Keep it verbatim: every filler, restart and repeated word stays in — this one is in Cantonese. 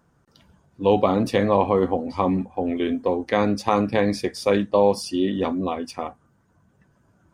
老闆請我去紅磡紅鸞道間餐廳食西多士飲奶茶